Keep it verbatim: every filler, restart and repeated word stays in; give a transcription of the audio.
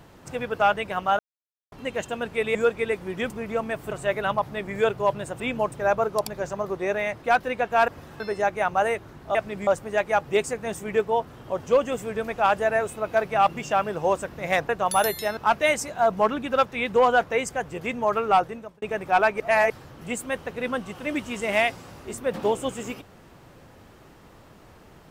इसके भी बता दें कि हमारा अपने कस्टमर के लिए व्यूअर के लिए एक वीडियो वीडियो में मोटरसाइकिल हम अपने व्यूअर को अपने फ्री सब्सक्राइबर को अपने कस्टमर को दे रहे हैं। क्या तरीका कार पे जाके हमारे अपने व्यूअर्स में जाके आप देख सकते हैं इस वीडियो को, और जो जो इस वीडियो में कहा जा रहा है उस प्रकार के आप भी शामिल हो सकते हैं। तो हमारे चैनल आते हैं इस मॉडल की तरफ। तो ये दो हज़ार तेईस का जदीद मॉडल लालदीन कंपनी का निकाला गया है, जिसमें तकरीबन जितनी भी चीज़ें हैं इसमें दो सौ सीसी की